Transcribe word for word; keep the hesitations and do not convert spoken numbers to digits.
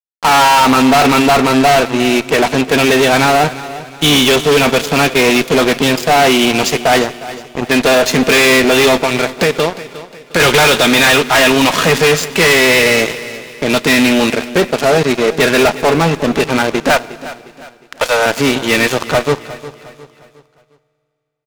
a mandar, mandar, mandar y que la gente no le diga nada. Y yo soy una persona que dice lo que piensa y no se calla. Intento, siempre lo digo con respeto, pero claro, también hay, hay algunos jefes que, que no tienen ningún respeto, ¿sabes? Y que pierden las formas y te empiezan a gritar. Cosas así, y en esos casos